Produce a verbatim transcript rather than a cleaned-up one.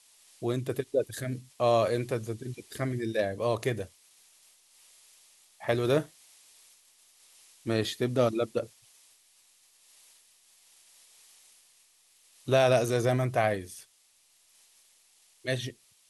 وانت تبدا تخمن، اه انت تبدا تخمن اللاعب، اه كده. حلو ده. ماشي، تبدا ولا ابدا؟ لا لا، زي زي ما انت عايز. ماشي.